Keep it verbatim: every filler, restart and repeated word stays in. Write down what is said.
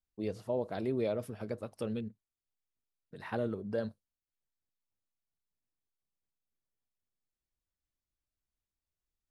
ويتفوق عليه ويعرفوا حاجات اكتر منه، من الحالة اللي قدامه.